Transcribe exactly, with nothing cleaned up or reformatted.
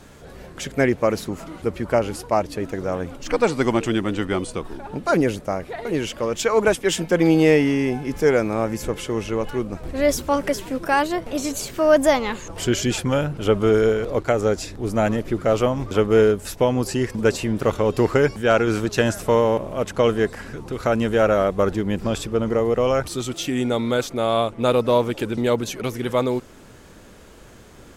Krzyknęli parę słów do piłkarzy, wsparcia i tak dalej. Szkoda, że tego meczu nie będzie w Białymstoku. No pewnie, że tak. Pewnie, że szkoda. Trzeba grać w pierwszym terminie i, i tyle. No, a Wisła przełożyła, trudno. Żeby spotkać piłkarzy i życzyć powodzenia. Przyszliśmy, żeby okazać uznanie piłkarzom, żeby wspomóc ich, dać im trochę otuchy, wiary w zwycięstwo, aczkolwiek tu chyba nie wiara, bardziej umiejętności będą grały rolę. Przerzucili nam mecz na narodowy, kiedy miał być rozgrywany